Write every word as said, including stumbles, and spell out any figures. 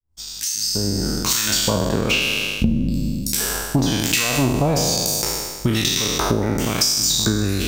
Let's do it. Once we drop in place, we need to put a port in place. It's really